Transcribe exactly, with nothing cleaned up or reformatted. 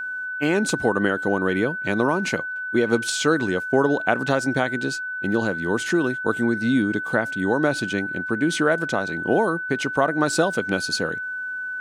and support America One Radio and The Ron Show. We have absurdly affordable advertising packages, and you'll have yours truly working with you to craft your messaging and produce your advertising, or pitch your product myself if necessary.